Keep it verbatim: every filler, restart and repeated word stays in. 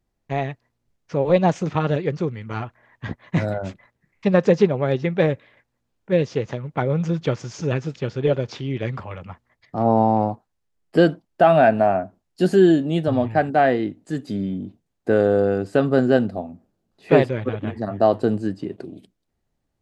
哎，所谓那四趴的原住民吧。嗯，现在最近我们已经被被写成百分之九十四还是九十六的其余人口了嘛？哦，这当然啦，就是你怎么哎，看待自己的身份认同，确对实会对对对，影响到政治解读。